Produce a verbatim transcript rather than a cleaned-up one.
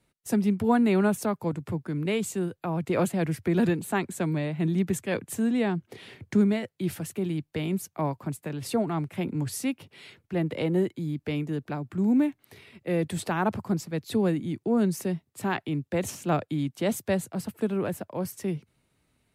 Som din bror nævner, så går du på gymnasiet, og det er også her, du spiller den sang, som uh, han lige beskrev tidligere. Du er med i forskellige bands og konstellationer omkring musik, blandt andet i bandet Blau Blume. Uh, du starter på konservatoriet i Odense, tager en bachelor i jazzbass, og så flytter du altså også til